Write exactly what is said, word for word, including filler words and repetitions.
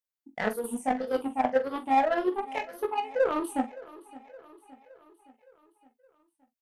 Às vezes essa pessoa que fala do adultério, ela não quer que o marido lança.